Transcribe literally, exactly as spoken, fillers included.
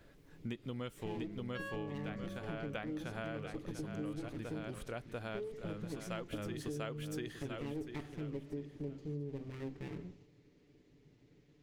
Nicht nur von, nicht nur von Denken her, Denken her, Denken, sondern auch ein bisschen vom Auftreten her, ähm, so selbstsicher, so selbstsicher.